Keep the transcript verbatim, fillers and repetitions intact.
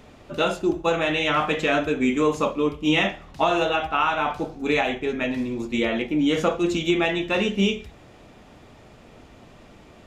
दस के ऊपर मैंने यहाँ पे चैनल पे वीडियोस अपलोड किए हैं और लगातार आपको पूरे आईपीएल मैंने न्यूज दिया है, लेकिन ये सब तो चीजें मैंने करी थी